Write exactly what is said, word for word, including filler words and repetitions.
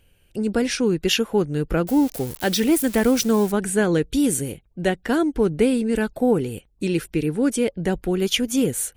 Небольшую пешеходную прогулку от железнодорожного вокзала Пизы до Кампо-дей-Мираколи, или в переводе «до поля чудес»,